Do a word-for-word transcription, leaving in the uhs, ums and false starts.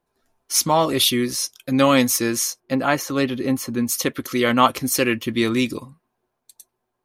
Small issues, annoyances, and isolated incidents typically are not considered to be illegal.